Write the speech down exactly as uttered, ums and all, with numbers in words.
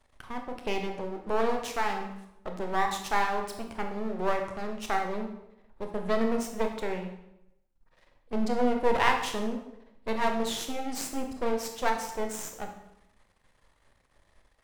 complicated the loyal triumph of the lost child's becoming war-clone Charlie with a venomous victory. In doing a good action, it had mischievously placed justice